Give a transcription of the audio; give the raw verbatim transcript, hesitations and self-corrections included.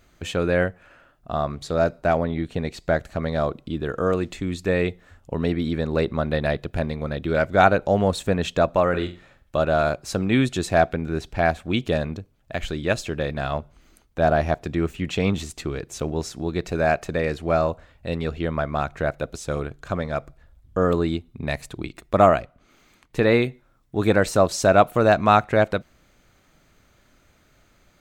show there. Um, so that, that one you can expect coming out either early Tuesday or maybe even late Monday night, depending when I do it. I've got it almost finished up already, but uh, some news just happened this past weekend, actually yesterday now, that I have to do a few changes to it. So we'll we'll get to that today as well, and you'll hear my mock draft episode coming up early next week. But all right, today we'll get ourselves set up for that mock draft.